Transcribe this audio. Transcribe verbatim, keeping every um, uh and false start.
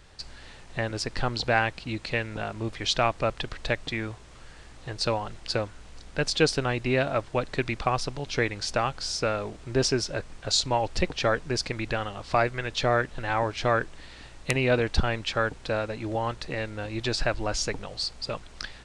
and as it comes back you can uh, move your stop up to protect you and so on. So that's just an idea of what could be possible trading stocks. Uh, this is a, a small tick chart. This can be done on a five minute chart, an hour chart, any other time chart uh, that you want, and uh, you just have less signals. So